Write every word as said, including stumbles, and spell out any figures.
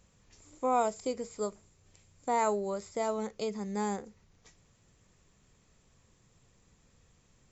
four six five seven eight nine